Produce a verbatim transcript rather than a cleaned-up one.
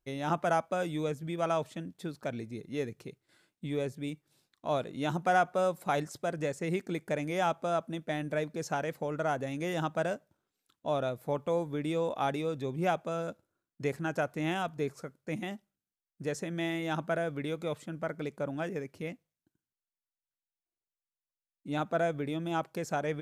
यहाँ पर आप यूएसबी वाला ऑप्शन चूज़ कर लीजिए, ये देखिए यूएसबी। और यहाँ पर आप फाइल्स पर जैसे ही क्लिक करेंगे आप अपने पेन ड्राइव के सारे फोल्डर आ जाएंगे यहाँ पर, और फ़ोटो, वीडियो, ऑडियो जो भी आप देखना चाहते हैं आप देख सकते हैं। जैसे मैं यहाँ पर वीडियो के ऑप्शन पर क्लिक करूँगा, ये देखिए यहाँ पर वीडियो में आपके सारे